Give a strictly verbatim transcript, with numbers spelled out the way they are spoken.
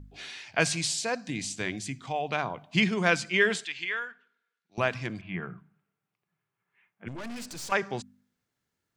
As he said these things, he called out, "He who has ears to hear, let him hear." And when his disciples